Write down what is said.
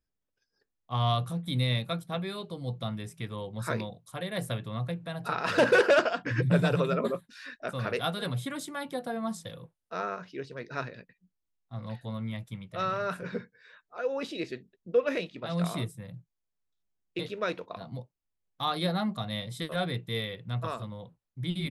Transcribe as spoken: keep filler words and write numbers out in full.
ああ、牡蠣ね、牡蠣食べようと思ったんですけど、もうはい。その、カレーライス食べてお腹いっぱいになっちゃっあて。あ、なるほど、なるほど。あ、そうなんです。カレー。あとでも、広島焼きは食べましたよ。ああ、広島行く。はいはい。あの、お好み焼きみたいなやあつ。あ、あれ美味しいですよ。どの辺行きまあ、美味しいでした？すね。駅え、前とか。なもう、あ、いや、なんかね、調べて、なんかそあの、ビール